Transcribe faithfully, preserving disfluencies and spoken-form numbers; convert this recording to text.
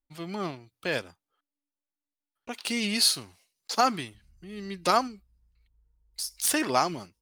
Eu falei, mano, pera. Pra que isso? Sabe? Me, me dá. Sei lá, mano.